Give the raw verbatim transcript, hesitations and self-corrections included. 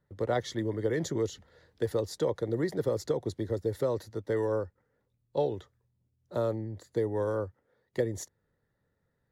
But actually, when we got into it, they felt stuck. And the reason they felt stuck was because they felt that they were old and they were getting